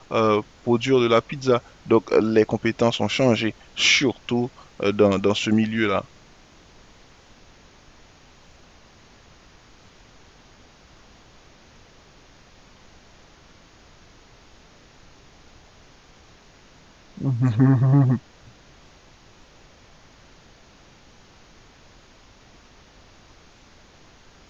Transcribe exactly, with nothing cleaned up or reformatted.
euh, produire de la pizza. Donc les compétences ont changé, surtout euh, dans, dans ce milieu-là.